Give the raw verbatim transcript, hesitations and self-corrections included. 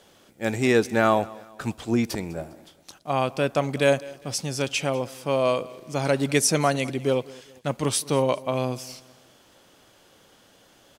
And he is now completing that. A to je tam, kde vlastně začal v zahradě Getsemaně, kdy byl naprosto uh,